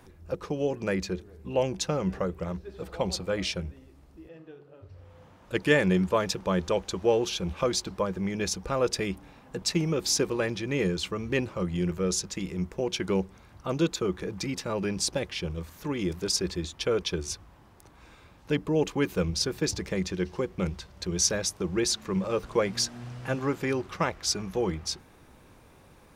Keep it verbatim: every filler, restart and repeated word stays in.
a coordinated, long-term programme of conservation. Again invited by Doctor Walsh and hosted by the municipality, a team of civil engineers from Minho University in Portugal undertook a detailed inspection of three of the city's churches. They brought with them sophisticated equipment to assess the risk from earthquakes and reveal cracks and voids